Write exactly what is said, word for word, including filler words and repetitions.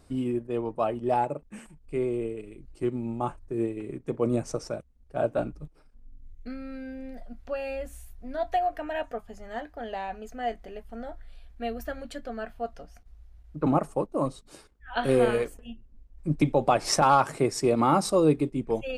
y de bailar, ¿qué, qué más te, te ponías a hacer cada tanto? Mm, pues no tengo cámara profesional con la misma del teléfono. Me gusta mucho tomar fotos. ¿Tomar fotos? Ajá, Eh, sí. ¿Tipo paisajes y demás o de qué tipo? Sí,